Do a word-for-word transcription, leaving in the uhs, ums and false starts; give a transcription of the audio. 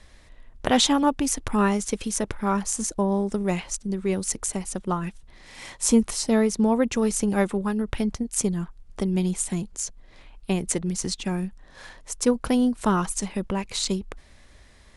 But I shall not be surprised if he surpasses all the rest in the real success of life, since there is more rejoicing over one repentant sinner than many saints," answered Missus Joe, still clinging fast to her black sheep.